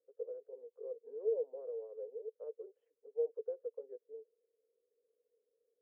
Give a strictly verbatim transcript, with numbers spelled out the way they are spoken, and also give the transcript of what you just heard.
acest variant Omicron nu omoară oamenii, atunci vom putea să conviețuim